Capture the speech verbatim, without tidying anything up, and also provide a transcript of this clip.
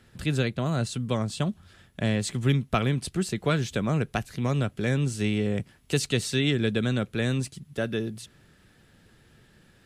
rentrer directement dans la subvention. Euh, est-ce que vous voulez me parler un petit peu, c'est quoi justement le patrimoine Uplands et euh, qu'est-ce que c'est le domaine Uplands qui date de...